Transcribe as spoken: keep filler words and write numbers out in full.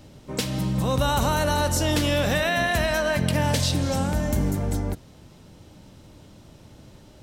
All the highlights in your hair that catch your eye.